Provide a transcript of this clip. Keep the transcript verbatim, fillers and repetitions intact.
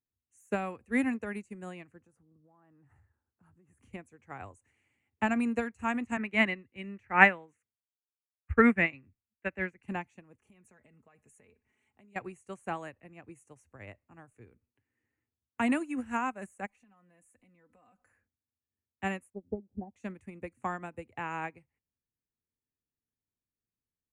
So three hundred thirty-two million dollars for just one of these cancer trials. And I mean, they're time and time again in, in trials proving that there's a connection with cancer and glyphosate. And yet we still sell it, and yet we still spray it on our food. I know you have a section on this in your book, and it's the big connection between big pharma, big ag.